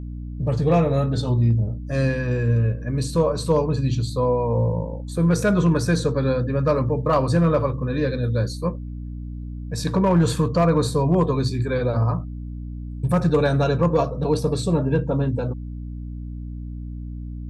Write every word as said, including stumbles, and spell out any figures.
in particolare l'Arabia Saudita, e, e mi sto, sto, come si dice, sto, sto investendo su me stesso per diventare un po' bravo sia nella falconeria che nel resto, e siccome voglio sfruttare questo vuoto che si creerà, infatti dovrei andare proprio a, da questa persona direttamente a